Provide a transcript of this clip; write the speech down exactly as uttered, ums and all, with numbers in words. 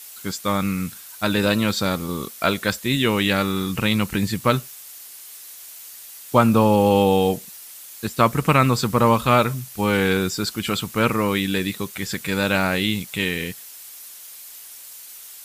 que están aledaños al, al castillo y al reino principal. Cuando estaba preparándose para bajar, pues escuchó a su perro y le dijo que se quedara ahí, que